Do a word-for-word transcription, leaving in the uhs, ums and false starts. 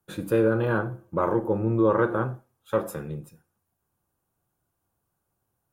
zitzaidanean barruko mundu horretan sartzen nintzen.